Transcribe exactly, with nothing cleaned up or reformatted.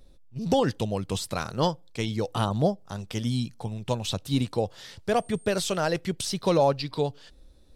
molto molto strano, che io amo, anche lì con un tono satirico, però più personale, più psicologico,